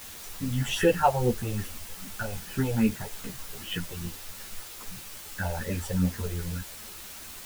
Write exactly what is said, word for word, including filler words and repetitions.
you should have all of these uh, three main techniques that should be uh, in Cinema four D O S.